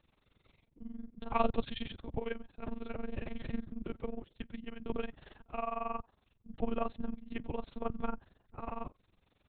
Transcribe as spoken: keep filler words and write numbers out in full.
Ale to si všetko povieme, samozrejme, do toho určite prídeme dobre. A povedal si nám, kde bola svadba a